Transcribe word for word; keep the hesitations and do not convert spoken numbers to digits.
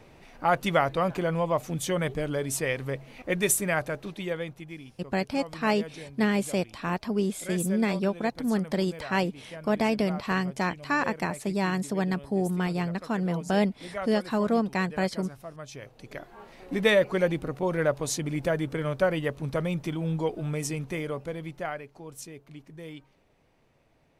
Ha attivato anche la nuova funzione per le riserve. È destinata a tutti gli aventi diritto. ประเทศไทยนายเศรษฐาทวีสินนายกรัฐมนตรีไทยก็ได้เดินทางจากท่าอากาศยานสุวรรณภูมิมายังนครเมลเบิร์นเพื่อเข้าร่วมการประชุม L'idea è quella di proporre la possibilità di prenotare gli appuntamenti lungo un mese intero per evitare corse e click day